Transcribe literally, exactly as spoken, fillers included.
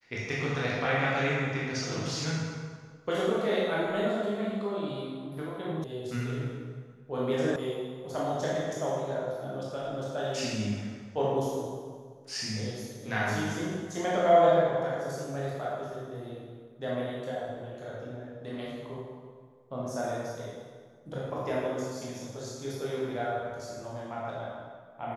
Estés contra la espada y la pared y no tengas otra opción. Pues, yo creo que al menos aquí en México y yo creo que, mm, este, Ujú. o en vías de o sea, mucha gente está obligada, o sea, no está no está ahí Sí, por gusto. sí, Este, sí nadie. sí sí me ha tocado ver reportajes así en varias partes de de de América, de América Latina, de de México, donde salen, este, reporteándolos así, dicen: "Pues, es que yo estoy obligada, porque si no me matan a a